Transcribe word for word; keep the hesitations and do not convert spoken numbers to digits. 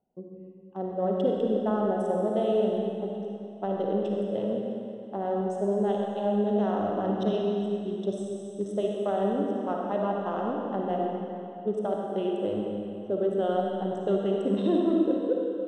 And nói chuyện cho người ta mà sống ở đây and find it interesting. And so then like em với cả bạn James, we just we stayed friends khoảng hai ba tháng and then we started dating. So bây giờ I'm still dating him.